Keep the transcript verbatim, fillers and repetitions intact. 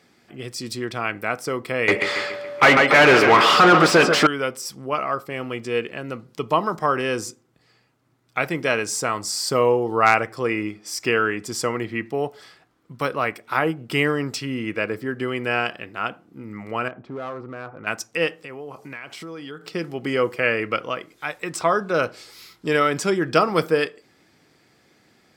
gets you to your time. That's okay. I, that is one hundred percent true. That's what our family did. And the, the bummer part is, I think that is sounds so radically scary to so many people. But like, I guarantee that if you're doing that and not one, two hours of math and that's it, it will naturally, your kid will be okay. But like, I, it's hard to, you know, until you're done with it,